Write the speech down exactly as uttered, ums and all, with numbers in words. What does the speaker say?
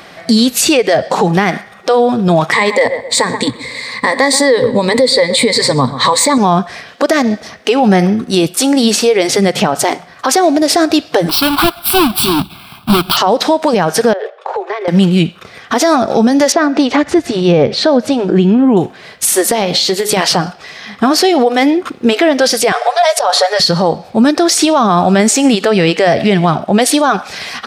一切的苦难都挪开的上帝啊，但是我们的神却是什么？好像哦，不但给我们也经历一些人生的挑战，好像我们的上帝本身他自己也逃脱不了这个苦难的命运，好像我们的上帝他自己也受尽凌辱，死在十字架上。然后所以我们每个人都是这样，我们来找神的时候，我们都希望啊，我们心里都有一个愿望，我们希望